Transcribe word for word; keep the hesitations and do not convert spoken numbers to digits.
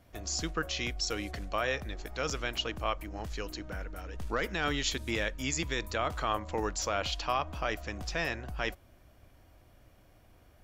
and super cheap, so you can buy it, and if it does eventually pop, you won't feel too bad about it. Right now you should be at ezvid.com forward slash top hyphen 10 hyphen